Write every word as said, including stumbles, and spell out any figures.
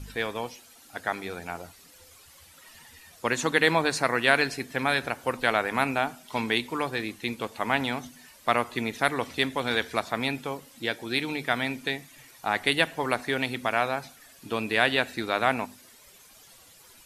C O dos a cambio de nada. Por eso queremos desarrollar el sistema de transporte a la demanda con vehículos de distintos tamaños para optimizar los tiempos de desplazamiento y acudir únicamente a aquellas poblaciones y paradas donde haya ciudadanos